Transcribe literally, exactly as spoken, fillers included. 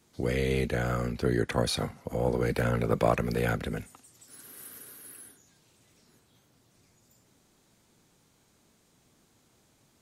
way down through your torso, all the way down to the bottom of the abdomen.